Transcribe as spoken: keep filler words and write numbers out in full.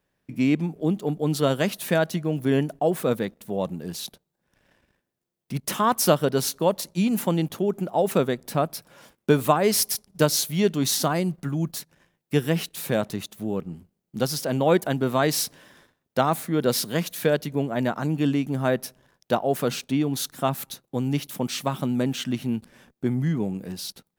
gegeben und um unserer Rechtfertigung willen auferweckt worden ist. Die Tatsache, dass Gott ihn von den Toten auferweckt hat, beweist, dass wir durch sein Blut gerechtfertigt wurden. Und das ist erneut ein Beweis dafür, dass Rechtfertigung eine Angelegenheit der Auferstehungskraft und nicht von schwachen menschlichen Bemühungen ist.